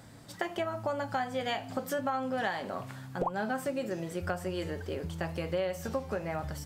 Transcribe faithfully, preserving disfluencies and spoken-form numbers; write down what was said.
着丈はこんな感じで骨盤ぐらいの、あの長すぎず短すぎずっていう着丈ですごくね私